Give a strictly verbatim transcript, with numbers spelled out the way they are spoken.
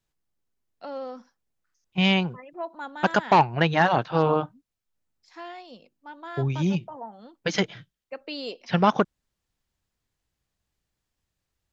เออแห้งใช้พวกมาม่าปลากระป๋องอะไรเงี้ยเหรอเธอใช่มาม่าอุ้ยปลากระป๋องไม่ใช่กะปิฉันว่าคน